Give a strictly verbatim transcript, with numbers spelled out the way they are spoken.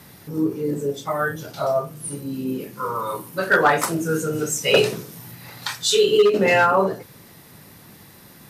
who is in charge of the um, liquor licenses in the state. She emailed